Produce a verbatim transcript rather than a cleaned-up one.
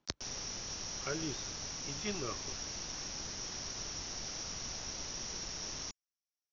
алиса иди нахуй